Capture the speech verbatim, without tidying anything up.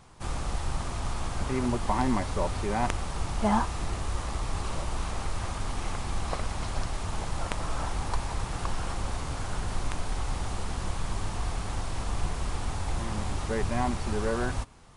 I can even look behind myself, see that? Yeah. And looking straight down to see the river.